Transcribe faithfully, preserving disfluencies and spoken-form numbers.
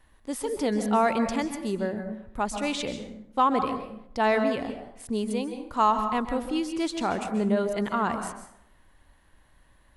The symptoms are intense fever, prostration, vomiting, diarrhea, sneezing, cough, and profuse discharge from the nose and eyes.